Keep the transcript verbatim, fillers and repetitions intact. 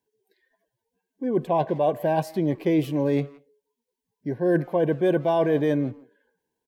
We would talk about fasting occasionally. You heard quite a bit about it in